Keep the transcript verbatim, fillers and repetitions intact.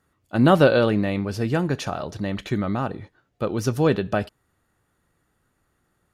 Another early name was a younger child named Kumamaru, but was avoided by